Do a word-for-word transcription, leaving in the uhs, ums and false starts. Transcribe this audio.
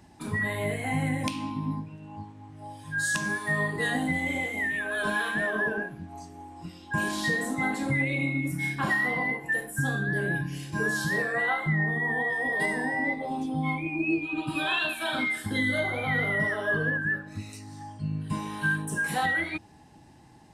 No man stronger than anyone I know. He shares my dreams. I hope that someday we'll share our home. I found love to carry me.